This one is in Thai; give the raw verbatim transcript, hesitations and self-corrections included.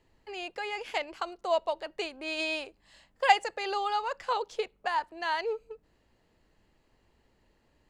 นี้ก็ยังเห็นทำตัวปกติดีใครจะไปรู้แล้วว่าเขาคิดแบบนั้น